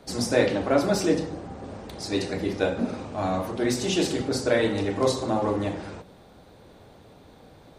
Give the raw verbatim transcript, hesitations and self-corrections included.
самостоятельно поразмыслить в свете каких-то э, футуристических построений или просто на уровне